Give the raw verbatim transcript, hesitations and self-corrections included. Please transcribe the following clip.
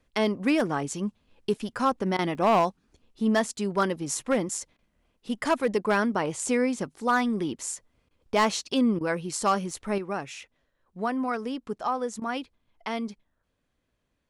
and realizing, if he caught the man at all, he must do one of his sprints, he covered the ground by a series of flying leaps, dashed in where he saw his prey rush, one more leap with all his might, and...